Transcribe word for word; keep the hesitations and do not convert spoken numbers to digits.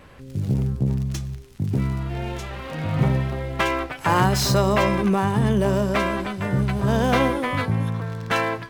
I saw my love